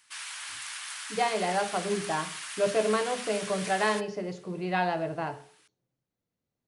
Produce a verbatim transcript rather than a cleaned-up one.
Ya en la edad adulta, los hermanos se encontrarán y se descubrirá la verdad.